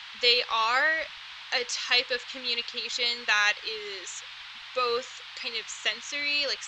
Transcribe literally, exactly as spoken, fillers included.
they are a type of communication that is both kind of sensory, like